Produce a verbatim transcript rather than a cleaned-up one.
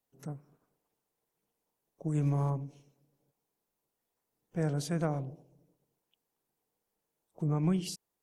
kui ma peale seda, kui ma mõistan,